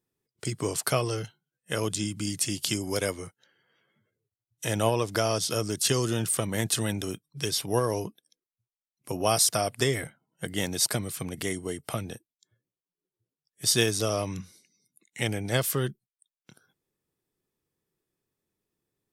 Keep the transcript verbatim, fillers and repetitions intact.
people of color, L G B T Q, whatever, and all of God's other children from entering the, this world. But why stop there? Again, it's coming from the Gateway Pundit. It says, um, in an effort